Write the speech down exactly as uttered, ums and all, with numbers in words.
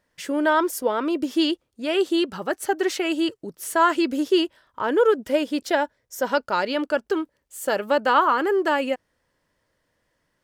पशूनां स्वामिभिः यैः भवत्सदृशैः उत्साहिभिः अनुरुद्धैः च सह कार्यं कर्तुं सर्वदा आनन्दाय।